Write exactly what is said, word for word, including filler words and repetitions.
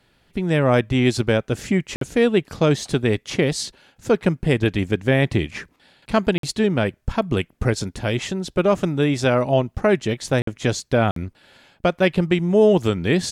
keeping their ideas about the future fairly close to their chests for competitive advantage. Companies do make public presentations, but often these are on projects they have just done. But they can be more than this.